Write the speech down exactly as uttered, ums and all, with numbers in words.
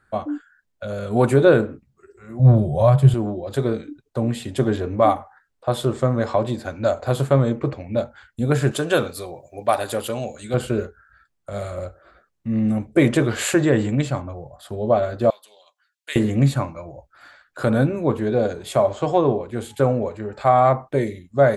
啊，呃，我觉得我就是我这个东西，这个人吧，它是分为好几层的，它是分为不同的，一个是真正的自我，我把它叫真我；一个是呃嗯被这个世界影响的我，所以我把它叫做被影响的我。可能我觉得小时候的我就是真我，就是他被外